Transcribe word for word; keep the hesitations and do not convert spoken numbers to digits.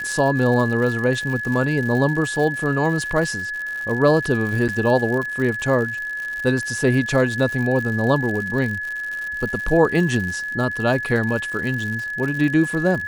sawmill on the reservation with the money, and the lumber sold for enormous prices. A relative of his did all the work free of charge. That is to say, he charged nothing more than the lumber would bring. But the poor Injuns, not that I care much for Injuns, what did he do for them?